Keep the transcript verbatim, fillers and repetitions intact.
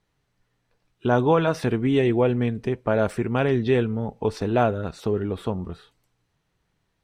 La gola servía igualmente para afirmar el yelmo o celada sobre los hombros.